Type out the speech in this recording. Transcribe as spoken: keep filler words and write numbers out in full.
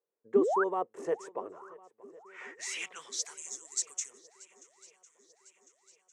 Doslova předspaná. Z jednoho z talířů vyskočil